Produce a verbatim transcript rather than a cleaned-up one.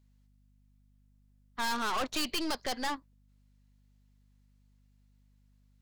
हाँ हाँ, और चीटिंग मत करना।